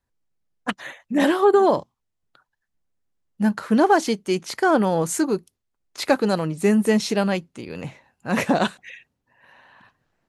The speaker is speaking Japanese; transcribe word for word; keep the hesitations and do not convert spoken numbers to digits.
あ、なるほど。なんか船橋って市川のすぐ近くなのに全然知らないっていうね。なんか